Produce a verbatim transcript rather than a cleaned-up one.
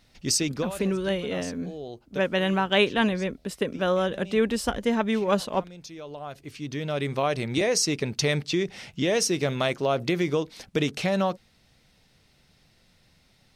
at finde ud af, øh, hvordan var reglerne, hvem bestemt hvad, og det er jo det, det har vi jo også op. If you do not invite him, yes, he can tempt you, yes, he can make life difficult, but he cannot